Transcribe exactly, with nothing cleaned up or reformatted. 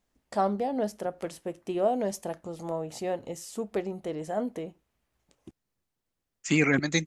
cambia nuestra perspectiva, nuestra cosmovisión. Es súper interesante. Sí, realmente